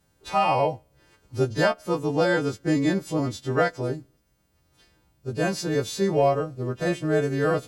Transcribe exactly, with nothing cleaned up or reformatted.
tau, the depth of the layer that's being influenced directly, the density of seawater, the rotation rate of the Earth